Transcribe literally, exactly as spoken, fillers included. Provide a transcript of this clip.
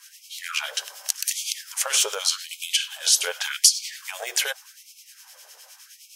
project. The first of those is thread types. You'll need thread